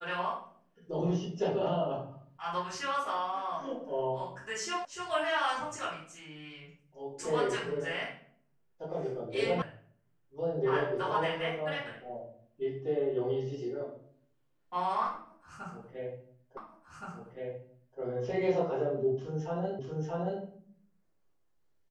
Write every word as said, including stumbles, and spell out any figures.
어려워? 너무 쉽잖아. 아, 너무 쉬워서. 어, 어, 근데 쉬운, 쉬운 걸 해야 성취감 있지. 두 오케이. 번째 그러면, 문제. 잠깐, 잠깐. 내가, 일 분. 이번엔 아, 내가 너가 문제를 낼래? 그래, 내잖아. 그래. 어, 일 대 영이지, 지금. 어? 오케이. 오케이. 그러면 세계에서 가장 높은 산은, 높은 산은?